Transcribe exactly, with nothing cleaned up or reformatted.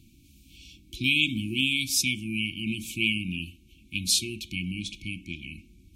Play Maria Saverio Una Friuli, insert by most popular.